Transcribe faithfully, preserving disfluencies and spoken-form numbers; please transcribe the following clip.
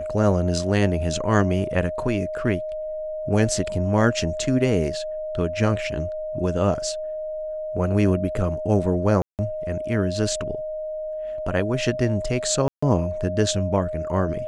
McClellan is landing his army at Aquia Creek, whence it can march in two days to a junction with us, when we would become overwhelming and irresistible. But I wish it didn't take so long to disembark an army.